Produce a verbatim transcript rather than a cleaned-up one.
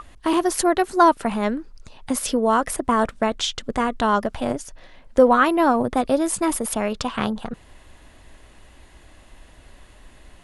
I have a sort of love for him, as he walks about wretched with that dog of his, though I know that it is necessary to hang him.